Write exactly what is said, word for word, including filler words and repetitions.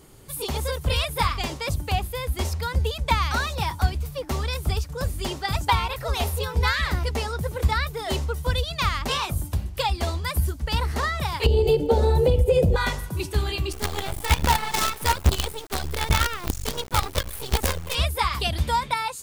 Sim, a surpresa! Tantas peças escondidas! Olha, oito figuras exclusivas para colecionar! Cabelo de verdade e purpurina! Esse calhou uma super rara! Pini Pom Mix e Max, mistura e mistura sem parar! Só aqui as encontrarás! Pini Pom, cabecinha surpresa! Quero todas!